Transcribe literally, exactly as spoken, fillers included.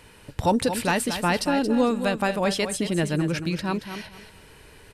Promptet fleißig weiter, nur weil wir euch jetzt nicht in der Sendung gespielt haben.